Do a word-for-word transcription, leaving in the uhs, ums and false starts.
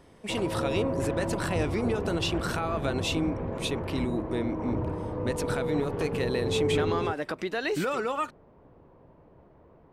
שנבחרים זה בעצם חייבים להיות אנשים חרה ואנשים שהם כאילו בעצם חייבים להיות כאלה אנשים שהמעמד הקפיטליסטי. לא, לא רק